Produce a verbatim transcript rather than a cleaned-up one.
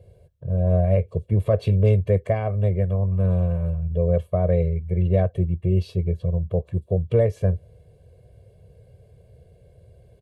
eh, ecco, più facilmente carne che non eh, dover fare grigliate di pesce che sono un po' più complesse.